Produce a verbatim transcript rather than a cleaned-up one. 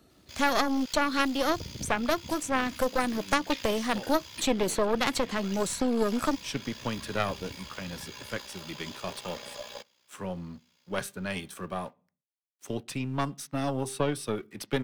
Theo ông Cho Han Diop, Giám đốc Quốc gia Cơ quan Hợp tác Quốc tế Hàn Quốc, chuyển đổi số đã trở thành một xu hướng không.